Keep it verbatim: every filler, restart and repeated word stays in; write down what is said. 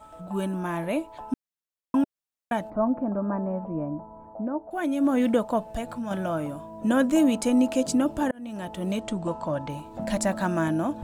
gwen mare ratong kendo mane rieny. Nokwanye moyudo kopek moloyo. Nodhi wite nikech noparo ni ng'ato ne tugo kode. Kata kamano,